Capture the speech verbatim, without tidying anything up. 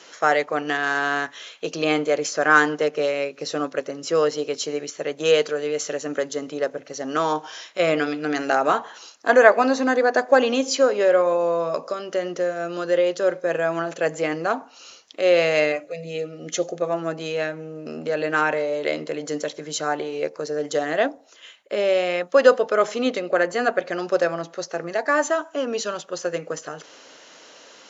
fare con uh, i clienti al ristorante che, che sono pretenziosi, che ci devi stare dietro, devi essere sempre gentile perché se no eh, non, mi, non mi andava. Allora, quando sono arrivata qua all'inizio io ero content moderator per un'altra azienda e quindi ci occupavamo di, ehm, di allenare le intelligenze artificiali e cose del genere. E poi dopo però ho finito in quell'azienda perché non potevano spostarmi da casa e mi sono spostata in quest'altra.